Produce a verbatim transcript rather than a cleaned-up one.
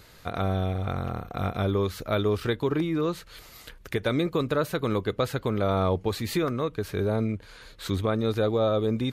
a, a, a, los, a los recorridos, que también contrasta con lo que pasa con la oposición, ¿no? Que se dan sus baños de agua bendita